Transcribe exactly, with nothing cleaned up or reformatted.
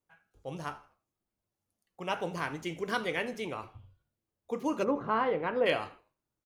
ผมถามคุณนัทผมถามจริงๆคุณทำอย่างนั้นจริงๆเหรอคุณพูดกับลูกค้าอย่างนั้นเลยเหรอ